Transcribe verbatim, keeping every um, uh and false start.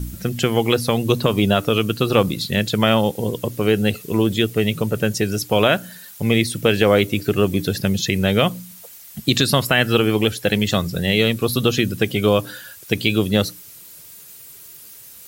tym, czy w ogóle są gotowi na to, żeby to zrobić, nie? Czy mają odpowiednich ludzi, odpowiednie kompetencje w zespole, bo mieli super dział I T, który robił coś tam jeszcze innego i czy są w stanie to zrobić w ogóle w cztery miesiące, nie? I oni po prostu doszli do takiego, do takiego wniosku,